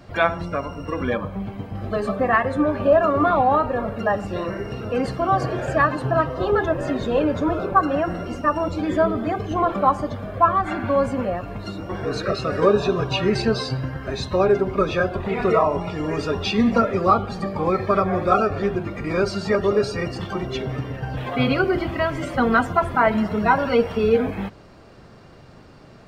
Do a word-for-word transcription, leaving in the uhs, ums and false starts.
O carro estava com problema. Dois operários morreram numa obra no Pilarzinho. Eles foram asfixiados pela queima de oxigênio de um equipamento que estavam utilizando dentro de uma fossa de quase doze metros. Os Caçadores de Notícias, a história de um projeto cultural que usa tinta e lápis de cor para mudar a vida de crianças e adolescentes de Curitiba. Período de transição nas passagens do gado leiteiro.